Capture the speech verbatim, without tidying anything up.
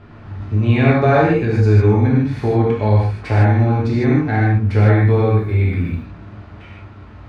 Nearby is the Roman fort of Trimontium and Dryburgh Abbey.